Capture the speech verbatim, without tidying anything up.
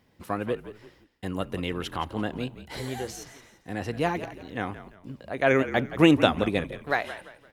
in front of it and let the neighbors compliment me. And you just... And I said, yeah, I got, you know, I got a, a green thumb. What are you going to do? Right.